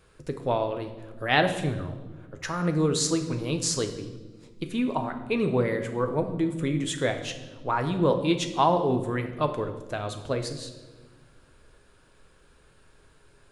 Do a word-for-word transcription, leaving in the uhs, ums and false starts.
the quality, or at a funeral, or trying to go to sleep when you ain't sleepy. If you are anywheres where it won't do for you to scratch, why you will itch all over and upward of a thousand places.